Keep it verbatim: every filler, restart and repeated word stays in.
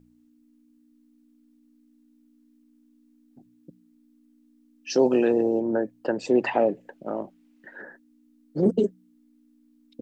شغل م- تمشية حال اه